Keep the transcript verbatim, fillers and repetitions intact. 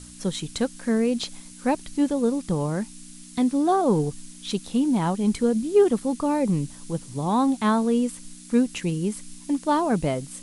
So she took courage, crept through the little door, and lo! she came out into a beautiful garden with long alleys, fruit trees, and flower beds.